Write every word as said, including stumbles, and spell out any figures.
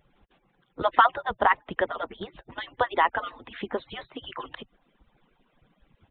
La falta de pràctica de l'avís no impedirà que la notificació sigui consistent.